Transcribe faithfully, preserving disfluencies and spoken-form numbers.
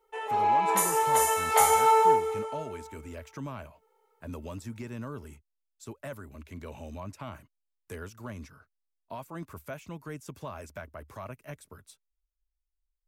For the ones who work hard to ensure their crew can always go the extra mile, and the ones who get in early so everyone can go home on time. There's Grainger, offering professional-grade supplies backed by product experts